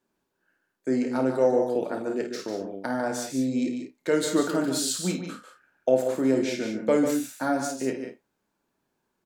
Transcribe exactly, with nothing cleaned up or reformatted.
the allegorical and the literal, as he goes through a kind of sweep of creation, both as it